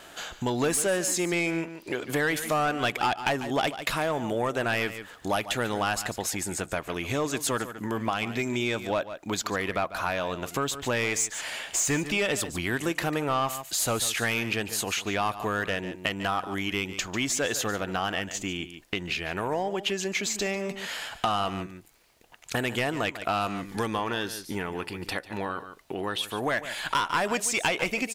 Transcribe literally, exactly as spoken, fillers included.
Melissa is seeming very fun. Like, I, I like Kyle more than I've liked her in the last couple seasons of Beverly Hills. It's sort of reminding me of what was great about Kyle in the first place. Cynthia is weirdly coming off so strange and socially awkward and, and not reading. Teresa is sort of a non-entity in general, which is interesting. Um... And again, like, um, Ramona's, you know, looking ter- more worse for wear. Uh, I would see, I, I think it's